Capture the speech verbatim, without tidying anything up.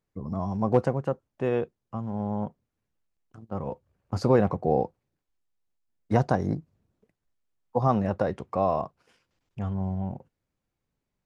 そうな、まあ、ごちゃごちゃって、あのーなんだろう、まあ、すごいなんかこう、屋台、ご飯の屋台とか、あのー